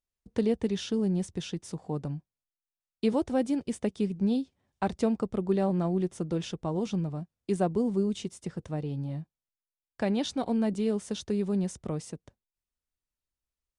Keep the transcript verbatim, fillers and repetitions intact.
лето решило не спешить с уходом. И вот в один из таких дней Артемка прогулял на улице дольше положенного и забыл выучить стихотворение. Конечно, он надеялся, что его не спросят.